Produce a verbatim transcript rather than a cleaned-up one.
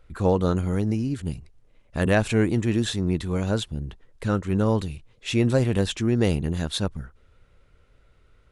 He called on her in the evening, and after introducing me to her husband, Count Rinaldi, she invited us to remain and have supper.